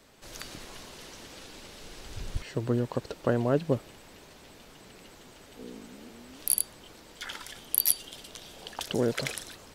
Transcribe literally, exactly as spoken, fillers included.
Чтобы ее как-то поймать бы. Кто это?